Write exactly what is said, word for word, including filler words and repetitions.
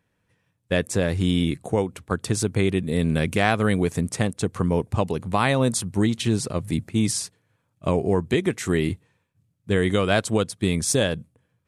that uh, he, quote, participated in a gathering with intent to promote public violence, breaches of the peace, uh, or bigotry. There you go. That's what's being said.